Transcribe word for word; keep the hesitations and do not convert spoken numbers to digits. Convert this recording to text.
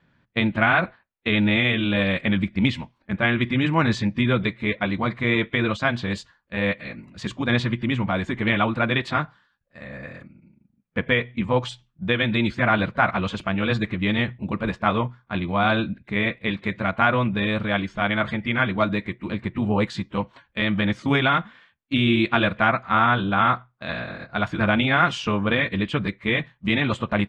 entrar en el, eh, en el victimismo. Entrar en el victimismo en el sentido de que, al igual que Pedro Sánchez eh, eh, se escuda en ese victimismo para decir que viene la ultraderecha, eh, P P y Vox deben de iniciar a alertar a los españoles de que viene un golpe de Estado, al igual que el que trataron de realizar en Argentina, al igual de que tu, el que tuvo éxito en Venezuela, y alertar a la, eh, a la ciudadanía sobre el hecho de que vienen los totalitarios.